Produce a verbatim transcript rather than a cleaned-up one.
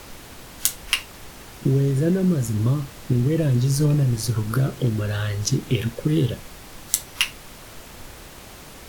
Weza n'amazima ngu erangi zoona niziruga omu rangi erikwera.